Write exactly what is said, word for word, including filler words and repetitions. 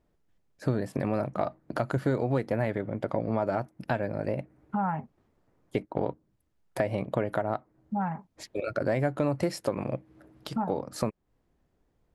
そうですね。もうなんか、楽譜覚えてない部分とかもまだああるので、はい。結構大変、これから。はい。しかもなんか大学のテストのも結はい。構、その